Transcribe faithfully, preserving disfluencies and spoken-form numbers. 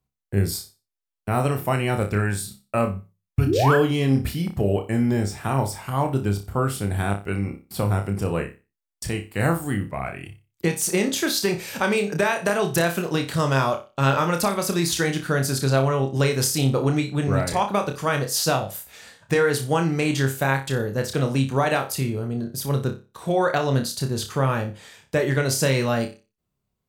is now that I'm finding out that there's a bajillion people in this house, how did this person happen so happen to like take everybody? It's interesting. I mean, that that'll definitely come out. Uh, I'm going to talk about some of these strange occurrences because I want to lay the scene. But when we when right. we talk about the crime itself, there is one major factor that's going to leap right out to you. I mean, it's one of the core elements to this crime that you're going to say, like,